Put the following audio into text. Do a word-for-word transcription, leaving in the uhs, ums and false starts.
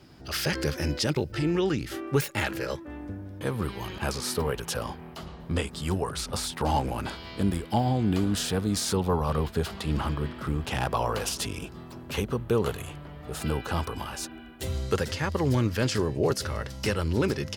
Effective and gentle pain relief with Advil. Everyone has a story to tell. Make yours a strong one in the all-new Chevy Silverado fifteen hundred Crew Cab R S T. Capability with no compromise. With a Capital One Venture Rewards card, get unlimited